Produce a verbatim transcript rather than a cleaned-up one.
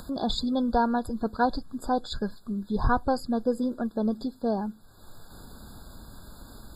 erschienen damals in verbreiteten Zeitschriften wie Harper's Magazine und Vanity Fair.